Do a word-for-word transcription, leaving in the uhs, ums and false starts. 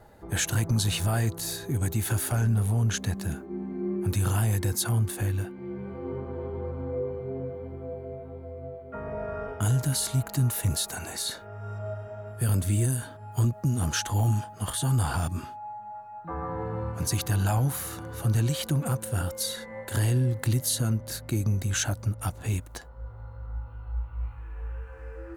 erstrecken sich weit über die verfallene Wohnstätte und die Reihe der Zaunpfähle. All das liegt in Finsternis, während wir unten am Strom noch Sonne haben und sich der Lauf von der Lichtung abwärts grell glitzernd gegen die Schatten abhebt.